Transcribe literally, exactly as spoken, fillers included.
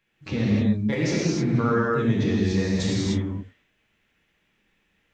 can basically convert images into